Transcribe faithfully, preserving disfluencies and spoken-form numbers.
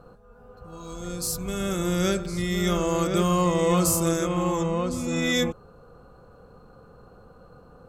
تو اسمت میاد آسمون